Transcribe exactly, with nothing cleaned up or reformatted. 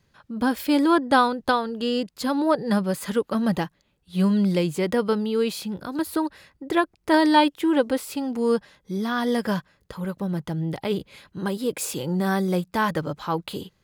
Buffalo ꯗꯥꯎꯟꯇꯥꯎꯟꯒꯤ ꯆꯃꯣꯠꯅꯕ ꯁꯔꯨꯛ ꯑꯃꯗ ꯌꯨꯝ ꯂꯩꯖꯗꯕ ꯃꯤꯑꯣꯏꯁꯤꯡ ꯑꯃꯁꯨꯡ ꯗ꯭ꯔꯒꯇ ꯂꯥꯏꯆꯨꯔꯕꯁꯤꯡꯕꯨ ꯂꯥꯜꯂꯒ ꯊꯧꯔꯛꯄ ꯃꯇꯝꯗ ꯑꯩ ꯃꯌꯦꯛ ꯁꯦꯡꯅ ꯂꯩꯇꯥꯗꯕ ꯐꯥꯎꯈꯤ꯫